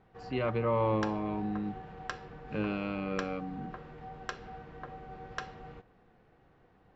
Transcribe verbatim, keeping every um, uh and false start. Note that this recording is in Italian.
sia però mh, ehm,